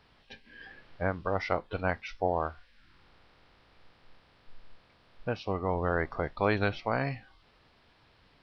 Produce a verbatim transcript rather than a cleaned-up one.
and brush up the next four. This will go very quickly this way.